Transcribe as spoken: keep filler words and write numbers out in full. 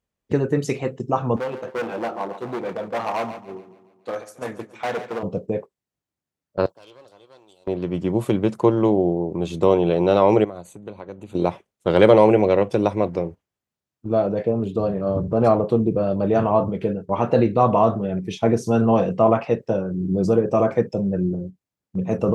كده تمسك حتة لحمة ضاني تاكلها، لأ على طول بيبقى جنبها عضم وتحس إنك بتحارب كده وأنت بتاكل. أنا تقريبا غالبا يعني اللي بيجيبوه في البيت كله مش ضاني، لان انا عمري ما حسيت بالحاجات دي في اللحم، فغالبا عمري ما جربت اللحمه الضاني. لا ده كده مش ضاني، اه الضاني على طول بيبقى مليان عظم كده، وحتى بيتباع بعظمه، يعني مفيش حاجة اسمها إن هو يقطع لك حتة، الجزار يقطع لك حتة من ال... من الحتة